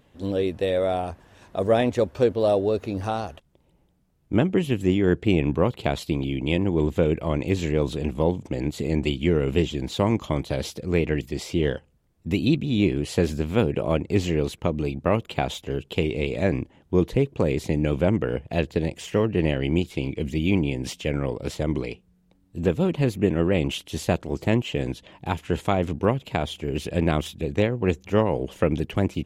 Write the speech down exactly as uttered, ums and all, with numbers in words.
There are a range of people are working hard. Members of the European Broadcasting Union will vote on Israel's involvement in the Eurovision Song Contest later this year. The E B U says the vote on Israel's public broadcaster, K A N, will take place in November at an extraordinary meeting of the union's General Assembly. The vote has been arranged to settle tensions after five broadcasters announced their withdrawal from the twenty